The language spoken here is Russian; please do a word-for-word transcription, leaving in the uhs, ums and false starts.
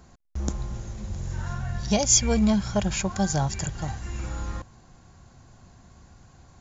я сегодня хорошо позавтракал